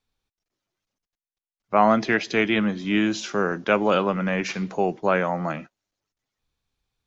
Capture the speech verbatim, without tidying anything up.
Volunteer Stadium is used for double elimination pool play only.